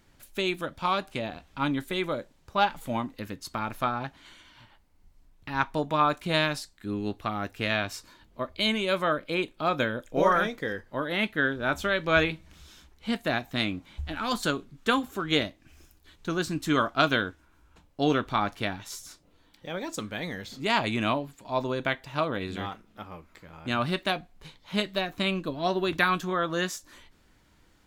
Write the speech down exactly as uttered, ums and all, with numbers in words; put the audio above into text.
favorite podcast, on your favorite platform, if it's Spotify, Apple Podcasts, Google Podcasts, or any of our eight other... Or, or Anchor. Or Anchor, that's right, buddy. Hit that thing. And also, don't forget to listen to our other older podcasts. Yeah, we got some bangers. Yeah, you know, all the way back to Hellraiser. Not, oh, God. You know, hit that hit that thing, go all the way down to our list.